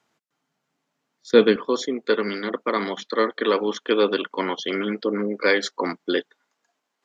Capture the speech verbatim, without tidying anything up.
Se dejó sin terminar para mostrar que la búsqueda del conocimiento nunca es completa.